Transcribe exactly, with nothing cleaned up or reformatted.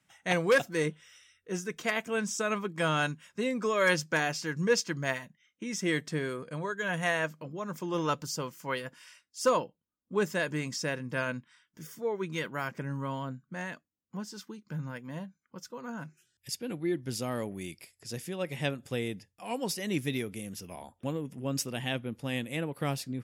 And with me is the cackling son of a gun, the inglorious bastard, Mister Matt. He's here too, and we're going to have a wonderful little episode for you. So, with that being said and done, before we get rocking and rolling, Matt, what's this week been like, man? What's going on? It's been a weird, bizarro week, because I feel like I haven't played almost any video games at all. One of the ones that I have been playing, Animal Crossing New